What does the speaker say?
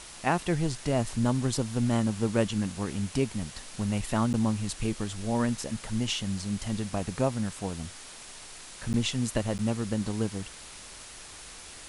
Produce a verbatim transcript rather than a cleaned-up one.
After his death, numbers of the men of the regiment were indignant when they found among his papers warrants and commissions intended by the governor for them, commissions that had never been delivered.